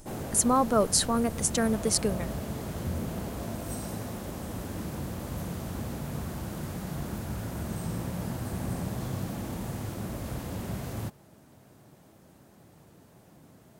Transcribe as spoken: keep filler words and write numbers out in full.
A small boat swung at the stern of the schooner.